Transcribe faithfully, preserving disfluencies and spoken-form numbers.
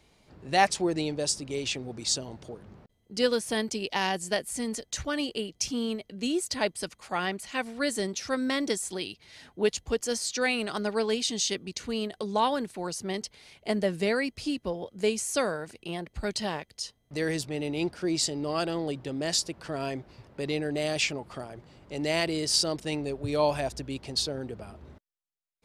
That's where the investigation will be so important. DiLucenti adds that since twenty eighteen, these types of crimes have risen tremendously, which puts a strain on the relationship between law enforcement and the very people they serve and protect. There has been an increase in not only domestic crime, but international crime, and that is something that we all have to be concerned about.